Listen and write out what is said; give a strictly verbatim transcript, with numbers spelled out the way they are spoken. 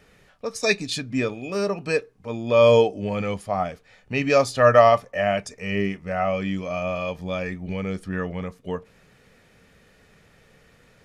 Looks like it should be a little bit below one oh five. Maybe I'll start off at a value of like one oh three or one oh four.